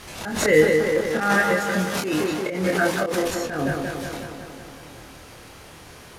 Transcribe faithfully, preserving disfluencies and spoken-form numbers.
That is, the power is complete in and of itself.